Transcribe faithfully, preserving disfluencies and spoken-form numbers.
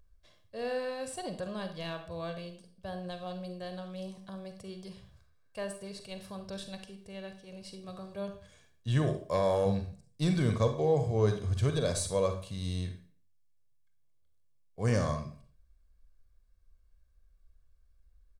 Ö, szerintem nagyjából így benne van minden, ami, amit így kezdésként fontosnak ítélek én is így magamról. Jó, um, induljunk abból, hogy, hogy hogy lesz valaki olyan